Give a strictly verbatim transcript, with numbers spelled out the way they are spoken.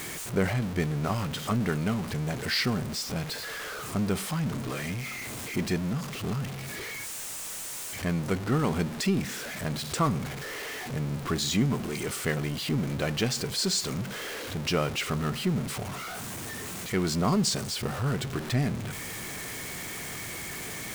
There had been an odd undernote in that assurance that, undefinably, he did not like. And the girl had teeth and tongue, and presumably a fairly human digestive system, to judge from her human form. It was nonsense for her to pretend.